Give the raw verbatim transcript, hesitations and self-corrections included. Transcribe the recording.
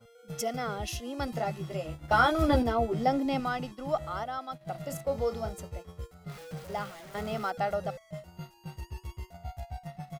ಜನ ಶ್ರೀಮಂತರಾಗಿದ್ರೆ ಕಾನೂನನ್ನ ಉಲ್ಲಂಘನೆ ಮಾಡಿದ್ರೂ ಆರಾಮಾಗಿ ತಪ್ಪಿಸ್ಕೋಬಹುದು ಅನ್ಸುತ್ತೆ. ಎಲ್ಲ ಹಣನೇ ಮಾತಾಡೋದಪ್ಪ.